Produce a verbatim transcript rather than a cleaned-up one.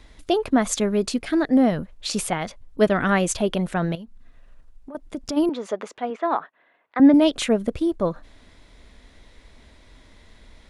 "Think, Master Rid, you cannot know," she said, with her eyes taken from me, "what the dangers of this place are, and the nature of the people.